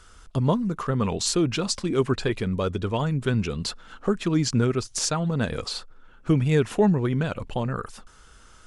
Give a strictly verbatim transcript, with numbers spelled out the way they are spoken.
Among the criminals so justly overtaken by the divine vengeance, Hercules noticed Salmoneus, whom he had formerly met upon earth.